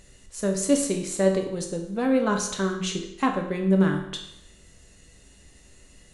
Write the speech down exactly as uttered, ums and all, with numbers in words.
So Sissy said it was the very last time she'd ever bring them out.